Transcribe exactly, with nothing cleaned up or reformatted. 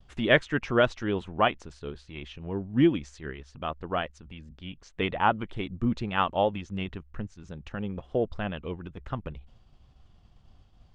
If the Extraterrestrials Rights Association were really serious about the rights of these geeks, they'd advocate booting out all these native princes and turning the whole planet over to the company.